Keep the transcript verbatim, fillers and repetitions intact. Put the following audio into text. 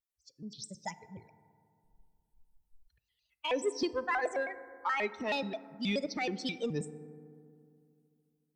Just a second here. As a supervisor, I can view the timesheet in this